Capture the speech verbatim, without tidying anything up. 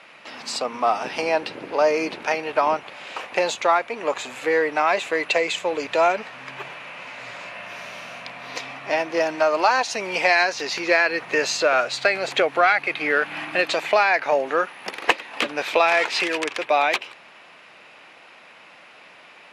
Some uh, hand laid, painted on pinstriping. Looks very nice, very tastefully done. And then uh, the last thing he has is he's added this uh, stainless steel bracket here, and it's a flag holder. And the flag's here with the bike.